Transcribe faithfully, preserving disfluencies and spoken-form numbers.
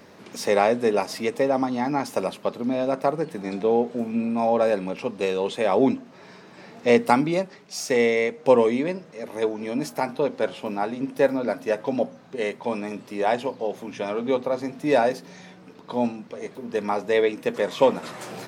será desde las siete de la mañana hasta las cuatro y media de la tarde, teniendo una hora de almuerzo de doce a una. Eh, también se prohíben reuniones tanto de personal interno de la entidad como eh, con entidades o, o funcionarios de otras entidades con, eh, de más de veinte personas.